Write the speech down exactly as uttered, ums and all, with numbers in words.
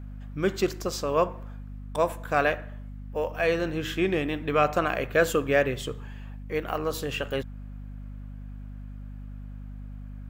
ma jirto sabab qof kale oo aydan heshiinaynin dhibaatana ay ka soo gaarayso in aad la sii shaqeyso